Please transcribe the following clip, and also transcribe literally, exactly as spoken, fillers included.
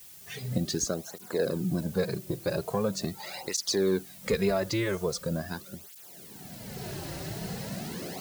into something um, with a bit, a bit better quality. It's to get the idea of what's going to happen.